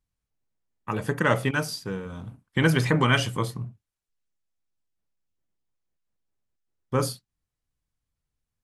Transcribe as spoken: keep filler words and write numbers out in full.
على فكرة في ناس آه، في ناس بتحبه ناشف اصلا. بس